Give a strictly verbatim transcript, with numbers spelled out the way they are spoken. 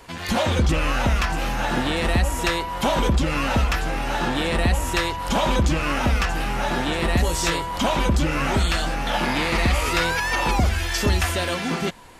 Hold it down. Yeah, that's it. Hold it down. Yeah, that's it. Hold it down. Yeah, that's it. Hold it down. Yeah, that's it. Trendsetter, who